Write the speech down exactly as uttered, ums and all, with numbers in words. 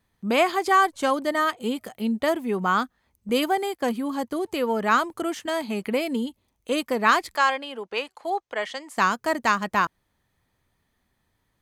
બે હજાર ચૌદના એક ઈન્ટરવ્યૂમાં, દેવને કહ્યું હતું તેઓ રામકૃષ્ણ હેગડેની એક રાજકારણી રૂપે ખૂબ પ્રશંસા કરતા હતા.